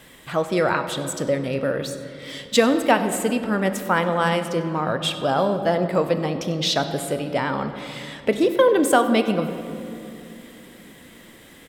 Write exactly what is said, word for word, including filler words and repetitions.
healthier options to their neighbors. Jones got his city permits finalized in March. Well, then COVID nineteen shut the city down. But he found himself making a